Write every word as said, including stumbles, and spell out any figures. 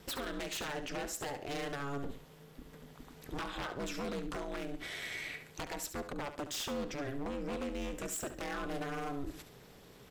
just want to make sure I address that. And um, my heart was really going, like I spoke about the children. We really need to sit down and um,